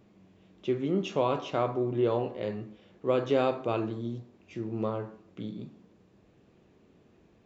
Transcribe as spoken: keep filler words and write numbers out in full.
Genevieve Chua Chia Boon Leong and Rajabali Jumabhoy